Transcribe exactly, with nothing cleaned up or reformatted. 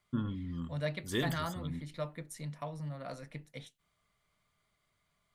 Hm, Und da gibt es sehr keine Ahnung, wie viel, interessant. ich glaube, gibt zehntausend oder also es gibt echt